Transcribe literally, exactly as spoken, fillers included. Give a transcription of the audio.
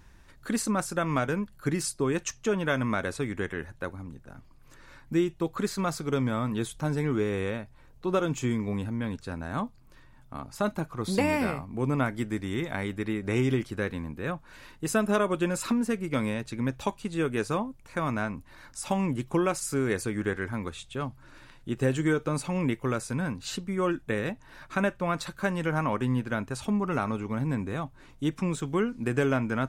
크리스마스란 말은 그리스도의 축전이라는 말에서 유래를 했다고 합니다. 근데 이 또 크리스마스 그러면 예수 탄생일 외에 또 다른 주인공이 한 명 있잖아요. 어, 산타크로스입니다. 네. 모든 아기들이 아이들이 내일을 기다리는데요. 이 산타 할아버지는 삼 세기경에 지금의 터키 지역에서 태어난 성 니콜라스에서 유래를 한 것이죠. 이 대주교였던 성 니콜라스는 십이월에 한 해 동안 착한 일을 한 어린이들한테 선물을 나눠주곤 했는데요. 이 풍습을 네덜란드나